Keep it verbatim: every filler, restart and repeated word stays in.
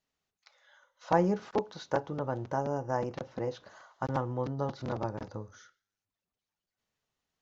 Firefox ha estat una ventada d'aire fresc en el món dels navegadors.